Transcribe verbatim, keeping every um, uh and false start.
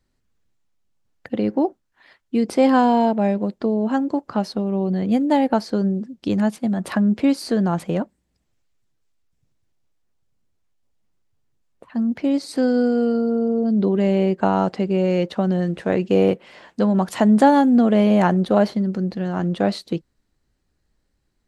그리고 유재하 말고 또 한국 가수로는 옛날 가수긴 하지만 장필순 아세요? 장필순 노래가 되게 저는 좋아. 이게 너무 막 잔잔한 노래 안 좋아하시는 분들은 안 좋아할 수도